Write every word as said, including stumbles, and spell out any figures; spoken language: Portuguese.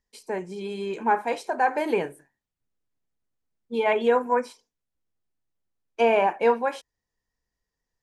Festa de uma festa da beleza. E aí eu vou, é, eu vou